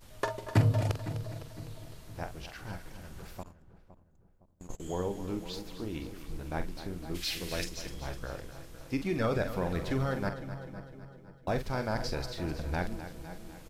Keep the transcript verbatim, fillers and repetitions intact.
That was track number five. World Loops three from the Magnitude Loops for Licensing library. Did you know that for only two hundred ninety-nine dollars lifetime access to the Magnitude